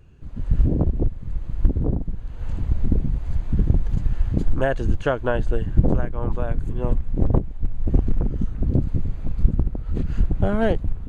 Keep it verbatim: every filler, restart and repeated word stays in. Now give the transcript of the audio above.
Matches the truck nicely, black on black, you know. Alright.